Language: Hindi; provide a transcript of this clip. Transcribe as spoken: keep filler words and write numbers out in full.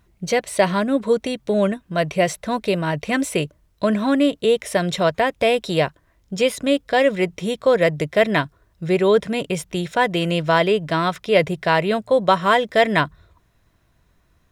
जब सहानुभूतिपूर्ण मध्यस्थों के माध्यम से, उन्होंने एक समझौता तय किया, जिसमें कर वृद्धि को रद्द करना, विरोध में इस्तीफ़ा देने वाले गाँव के अधिकारियों को बहाल करना